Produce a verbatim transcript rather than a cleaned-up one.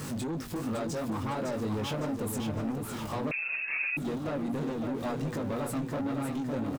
ಜೋಧ್ಪುರ್ ರಾಜ ಮಹಾರಾಜ ಯಶವಂತ ಸಿಂಹನು ಅವರ ಎಲ್ಲ ವಿಧದಲ್ಲೂ ಅಧಿಕ ಬಲ ಸಂಪನ್ನನಾಗಿದ್ದನು.